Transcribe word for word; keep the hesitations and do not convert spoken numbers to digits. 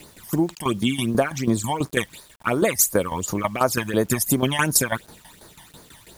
frutto di indagini svolte all'estero sulla base delle testimonianze